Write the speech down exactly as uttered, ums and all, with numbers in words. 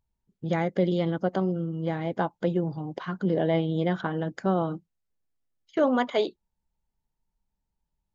ย้ายไปเรียนแล้วก็ต้องย้ายแบบไปอยู่หอพักหรืออะไรอย่างนี้นะคะแล้วก็ช่วงมัธย